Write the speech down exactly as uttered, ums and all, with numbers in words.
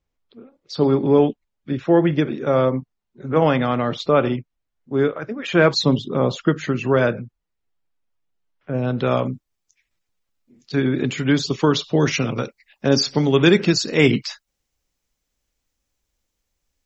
so we will, before we get um, going on our study, we, I think we should have some uh, scriptures read. And um, to introduce the first portion of it. And it's from Leviticus eight.